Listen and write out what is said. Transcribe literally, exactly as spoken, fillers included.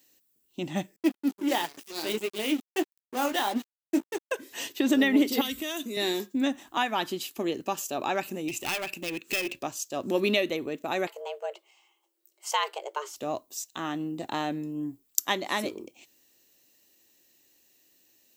You know? Yeah, basically. Well done. She was a known hitchhiker. Yeah. I imagine she's probably at the bus stop. I reckon they used to, I reckon they would go to bus stop. Well, we know they would, but I reckon they would sag at the bus stops and um and and so, it,